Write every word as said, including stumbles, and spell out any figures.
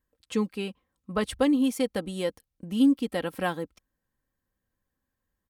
چونکہ بچپن ہی سے طبیعت دین کی طرف راغب تھی۔